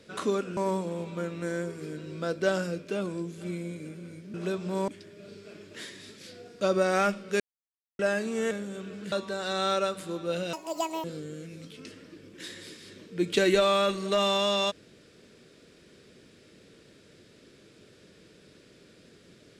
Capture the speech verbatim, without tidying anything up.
كل مؤمن مدحته في المؤمن فبحق الأيام أتعرف بها بك يا الله